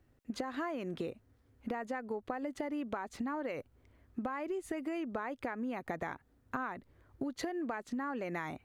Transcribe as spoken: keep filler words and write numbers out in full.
ᱡᱟᱦᱟᱸᱭᱮᱱ ᱜᱮ, ᱨᱟᱡᱟ ᱜᱳᱯᱟᱞᱟᱪᱟᱨᱤ ᱵᱟᱪᱷᱱᱟᱣ ᱨᱮ ᱵᱟᱹᱭᱨᱤ ᱥᱟᱹᱜᱟᱹᱭ ᱵᱟᱭ ᱠᱟᱹᱢᱤ ᱟᱠᱟᱫᱟ ᱟᱨ ᱩᱪᱷᱟᱹᱱ ᱵᱟᱪᱷᱱᱟᱣ ᱞᱮᱱᱟᱭ ᱾